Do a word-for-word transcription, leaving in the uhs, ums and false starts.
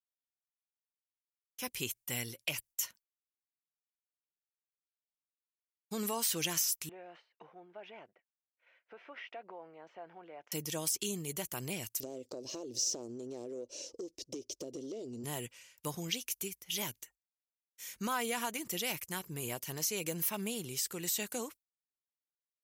Kapitel ett. Hon var så rastlös och hon var rädd. För första gången sedan hon lät sig dras in i detta nätverk av halvsanningar och uppdiktade lögner var hon riktigt rädd. Maja hade inte räknat med att hennes egen familj skulle söka upp.